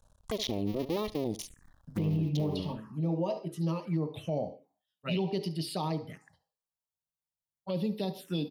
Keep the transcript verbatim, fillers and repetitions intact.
The Chambered Nautilus. They need more time. You know what? It's not your call. Right. You don't get to decide that. Well, I think that's the